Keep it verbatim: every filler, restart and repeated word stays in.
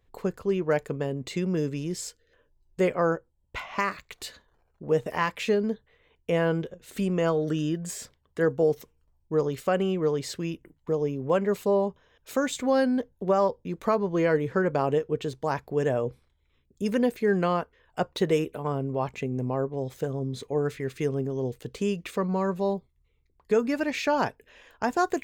quickly recommend two movies. They are packed with action and female leads. They're both really funny, really sweet, really wonderful. First one, well, you probably already heard about it, which is Black Widow. Even if you're not up to date on watching the Marvel films, or if you're feeling a little fatigued from Marvel, go give it a shot. I thought the